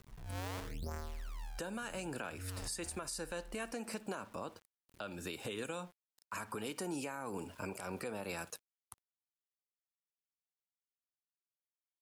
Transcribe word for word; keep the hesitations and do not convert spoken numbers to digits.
Dyma enghraifft sut mae sefydliad yn cydnabod, ymddiheuro a gwneud yn iawn am gamgymeriad.